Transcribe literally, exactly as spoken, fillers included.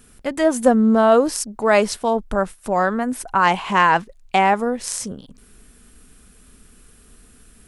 It is the most graceful performance I have ever seen.